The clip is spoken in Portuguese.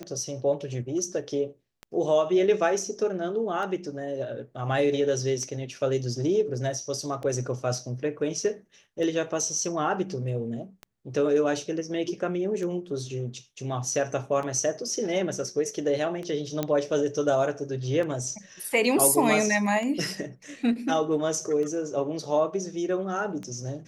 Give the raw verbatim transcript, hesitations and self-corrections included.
assim, ponto de vista que o hobby ele vai se tornando um hábito, né? A maioria das vezes, que nem eu te falei dos livros, né? Se fosse uma coisa que eu faço com frequência, ele já passa a ser um hábito meu, né? Então eu acho que eles meio que caminham juntos, de, de, de uma certa forma, exceto o cinema, essas coisas que daí realmente a gente não pode fazer toda hora, todo dia, mas Seria um sonho, algumas, né? Mas algumas coisas, alguns hobbies viram hábitos, né?